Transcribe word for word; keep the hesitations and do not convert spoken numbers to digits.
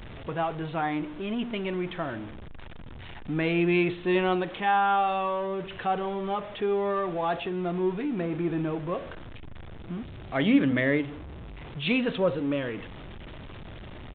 without desiring anything in return. Maybe sitting on the couch, cuddling up to her, watching the movie, maybe The Notebook. Hmm? Are you even married? Jesus wasn't married.